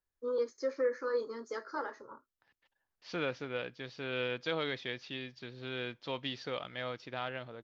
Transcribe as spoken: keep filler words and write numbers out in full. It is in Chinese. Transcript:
你就是说已经结课了是吗？是的，是的，就是最后一个学期只是做毕设，没有其他任何的